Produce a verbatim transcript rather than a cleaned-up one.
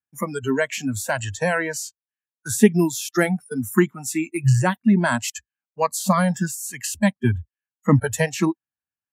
from the direction of Sagittarius, the signal's strength and frequency exactly matched what scientists expected from potential